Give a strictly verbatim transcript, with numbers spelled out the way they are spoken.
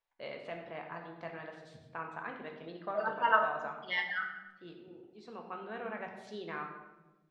ehm, sempre all'interno della stessa stanza, anche perché mi Con ricordo la sala qualcosa. piena. Sì, mhmm, diciamo quando ero ragazzina